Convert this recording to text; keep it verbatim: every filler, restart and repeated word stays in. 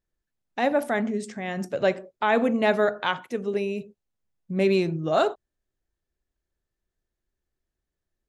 I have a friend who's trans, but like, I would never actively maybe look